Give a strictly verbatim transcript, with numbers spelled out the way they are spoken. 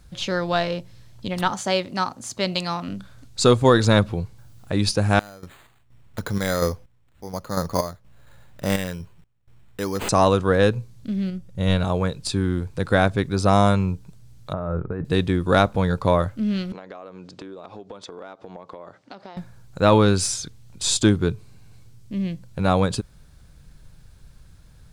mature way, you know, not save, not spending on. So, for example, I used to have a Camaro for my current car, and it was solid red. Mm-hmm. And I went to the graphic design. Uh, they, they do wrap on your car, mm-hmm. and I got them to do like a whole bunch of wrap on my car. Okay. That was stupid. Mm-hmm. And I went to